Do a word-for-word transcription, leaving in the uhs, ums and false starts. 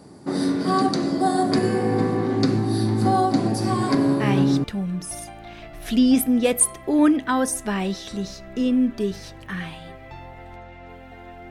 Reichtums fließen jetzt unausweichlich in dich ein.